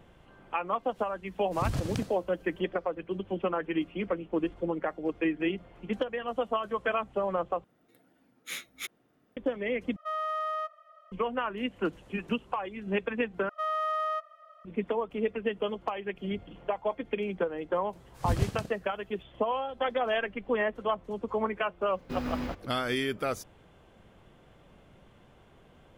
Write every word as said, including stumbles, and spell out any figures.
A nossa sala de informática é muito importante aqui para fazer tudo funcionar direitinho, para a gente poder se comunicar com vocês aí. E também a nossa sala de operação, nossa... E também aqui jornalistas de, dos países representantes que estão aqui representando os países aqui da COP trinta, né? Então, a gente está cercado aqui só da galera que conhece do assunto comunicação. Aí, tá...